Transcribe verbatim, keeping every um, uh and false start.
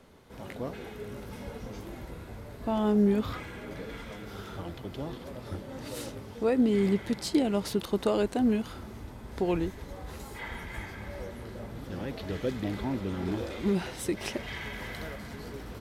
Par quoi? Par un mur. Par un trottoir? Ouais, mais il est petit, alors ce trottoir est un mur pour lui. C'est vrai qu'il doit pas être bien grand, ce bonhomme. Ouais, c'est clair.